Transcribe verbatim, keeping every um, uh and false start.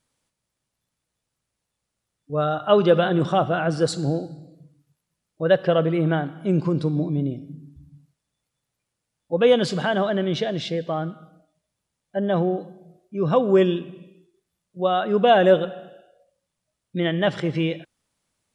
وأوجب أن يخاف أعز اسمه وذكر بالإيمان إن كنتم مؤمنين. وبين سبحانه أن من شأن الشيطان أنه يهول ويبالغ من النفخ في